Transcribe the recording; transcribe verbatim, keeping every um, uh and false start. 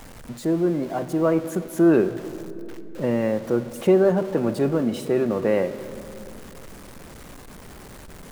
十分に味わいつつ、えーと、経済発展も十分にしているので、